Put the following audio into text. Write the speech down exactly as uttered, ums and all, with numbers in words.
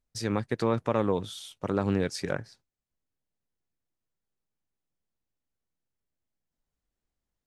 Sí, más que todo es para los, para las universidades.